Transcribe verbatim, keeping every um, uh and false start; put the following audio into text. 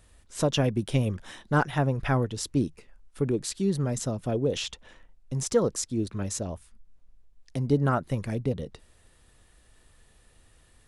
Such I became, not having power to speak, for to excuse myself I wished, and still excused myself, and did not think I did it.